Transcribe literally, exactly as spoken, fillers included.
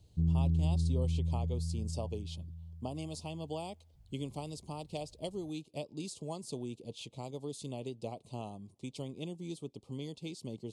Podcast Your Chicago Scene Salvation. My name is Jaime Black. You can find this podcast every week, at least once a week, at chicago verse united dot com, featuring interviews with the premier tastemakers